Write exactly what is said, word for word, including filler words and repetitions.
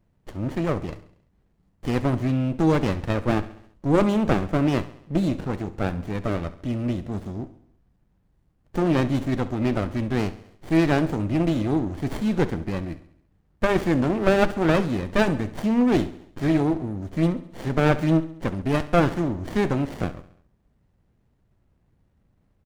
城市要点。解放军多点开换，国民党方面立刻就感觉到了兵力不足。中原地区的国民党军队虽然总兵力有五十七个整编旅，但是能拉出来野战的精锐只有五军、十八军、整编二十五师等少。